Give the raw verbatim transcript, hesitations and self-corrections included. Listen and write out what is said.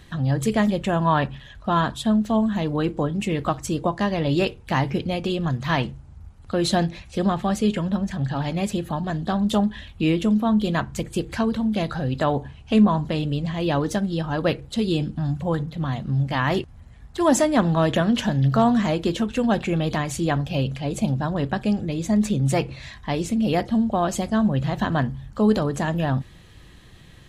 朋友之間嘅障礙，佢話雙方係會本住各自國家嘅利益解決呢啲問題。據信，小馬科斯總統尋求喺呢次訪問當中與中方建立直接溝通嘅渠道，希望避免喺有爭議海域出現誤判同埋誤解。中國新任外長秦剛喺結束中國駐美大使任期啟程返回北京履新前夕，喺星期一通過社交媒體發文，高度讚揚